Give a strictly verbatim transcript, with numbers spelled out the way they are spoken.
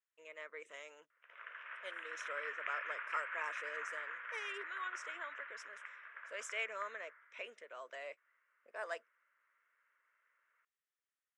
and everything, and news stories about, like, car crashes, and, hey, you might want to stay home for Christmas. So I stayed home, and I painted all day. I got, like,